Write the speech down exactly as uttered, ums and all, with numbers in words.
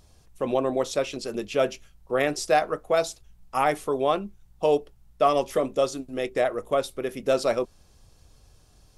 from one or more sessions and the judge grants that request, I, for one, hope Donald Trump doesn't make that request. But if he does, I hope